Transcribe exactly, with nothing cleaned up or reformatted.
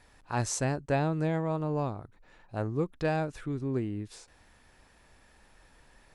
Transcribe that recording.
I sat down there on a log and looked out through the leaves.